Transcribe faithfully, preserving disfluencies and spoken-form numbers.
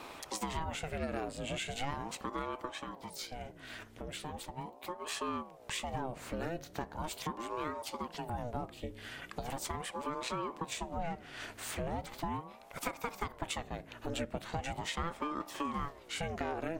Zdarzyło się wiele razy, że siedziałem w pedale, tak się nocnie. Pomyślałem sobie, tu by się przydał flet, tak ostro brzmiący, taki głęboki. Odwracałem się, mówię, Andrzej, ja potrzebuję flet, który... A tak, tak, tak, poczekaj. Andrzej podchodzi do szafy i otwiera. Sięga rę...